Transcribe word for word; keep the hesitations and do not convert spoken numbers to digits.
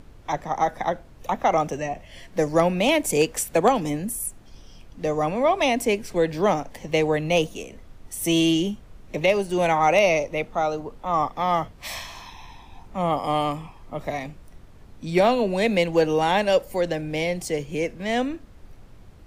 I, I, I, I caught on to that. The romantics, the Romans, the Roman romantics were drunk. They were naked. See, if they was doing all that, they probably would. Uh-uh. Uh-uh. Okay. Young women would line up for the men to hit them.